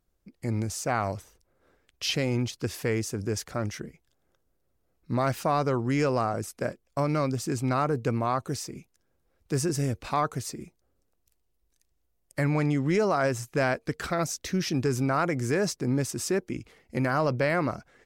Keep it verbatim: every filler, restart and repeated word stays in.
in the South changed the face of this country. My father realized that, oh no, this is not a democracy. This is a hypocrisy. And when you realize that the Constitution does not exist in Mississippi, in Alabama,